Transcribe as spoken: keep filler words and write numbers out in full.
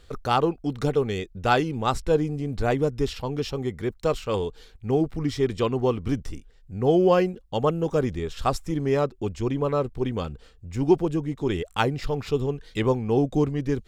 কারণ উদ্ঘাটনে দায়ী master engine ড্রাইভারদের সঙ্গে সঙ্গে গ্রেপ্তারসহ নৌপুলিশের জনবল বৃদ্ধি। নৌআইন অমান্যকারীদের শাস্তির মেয়াদ ও জরিমানার পরিমাণ যুগোপযোগী করে আইন সংশোধন এবং নৌকর্মীদের